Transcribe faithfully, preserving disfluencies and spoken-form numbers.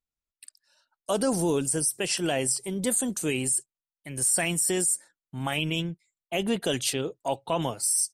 Other worlds have specialized in different ways in the sciences, mining, agriculture, or commerce.